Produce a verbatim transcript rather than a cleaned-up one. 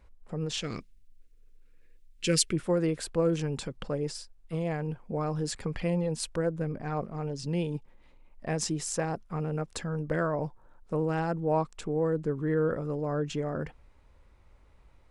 from the shop. Just before the explosion took place, and while his companion spread them out on his knee, as he sat on an upturned barrel, the lad walked toward the rear of the large yard.